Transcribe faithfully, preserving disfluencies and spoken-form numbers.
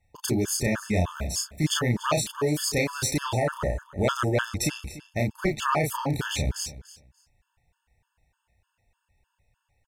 with sandy eyes, featuring rust-proof stainless steel hardware, weather-ready teeth, and quick-dry foam cushions.